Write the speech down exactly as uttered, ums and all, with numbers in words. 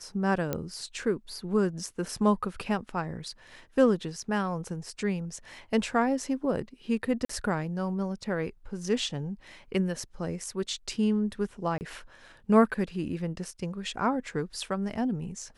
fields, meadows, troops, woods, the smoke of campfires, villages, mounds, and streams, and try as he would, he could descry no military position in this place which teemed with life, nor could he even distinguish our troops from the enemy's.